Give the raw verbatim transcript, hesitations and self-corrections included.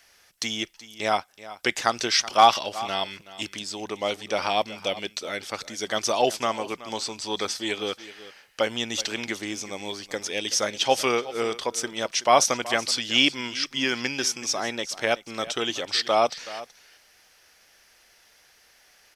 die ja bekannte Sprachaufnahmen-Episode mal wieder haben, damit einfach dieser ganze Aufnahmerhythmus und so, das wäre bei mir nicht drin gewesen, da muss ich ganz ehrlich sein. Ich hoffe äh, trotzdem, ihr habt Spaß damit. Wir haben zu jedem Spiel mindestens einen Experten natürlich am Start.